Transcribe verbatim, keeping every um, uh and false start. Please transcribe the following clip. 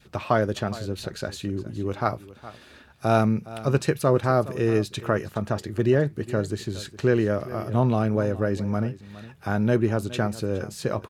the higher the chances of success you, you would have. Um, other tips I would have is to create a fantastic video, because this is clearly a, an online way of raising money, and nobody has a chance to sit up